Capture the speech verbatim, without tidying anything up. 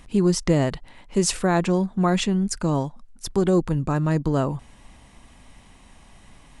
He was dead, his fragile Martian skull split open by my blow.